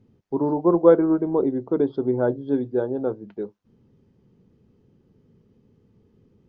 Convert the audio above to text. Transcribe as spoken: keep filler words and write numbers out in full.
Uru rugo rwari rurimo ibikoresho bihagije bijyanye na video.